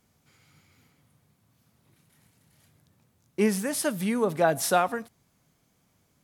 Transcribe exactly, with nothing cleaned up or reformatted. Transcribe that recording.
Is this a view of God's sovereignty?